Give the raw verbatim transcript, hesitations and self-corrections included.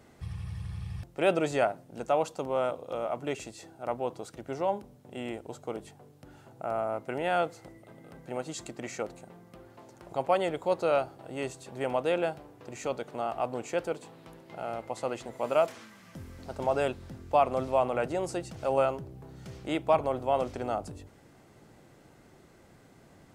Привет, друзья! Для того, чтобы э, облегчить работу с крепежом и ускорить, э, применяют пневматические трещотки. У компании Лекота есть две модели трещоток на одну четверть, э, посадочный квадрат. Это модель пар ноль два ноль одиннадцать эл эн и пар ноль два ноль тринадцать.